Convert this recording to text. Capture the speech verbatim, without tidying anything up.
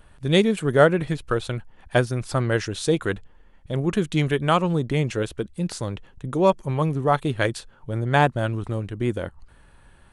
The natives regarded his person as in some measure sacred, and would have deemed it not only dangerous but insolent to go up among the rocky heights when the madman was known to be there.